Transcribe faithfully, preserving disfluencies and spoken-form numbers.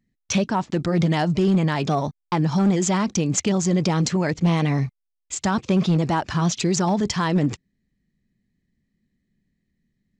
Take off the burden of being an idol, and hone his acting skills in a down-to-earth manner. Stop thinking about postures all the time and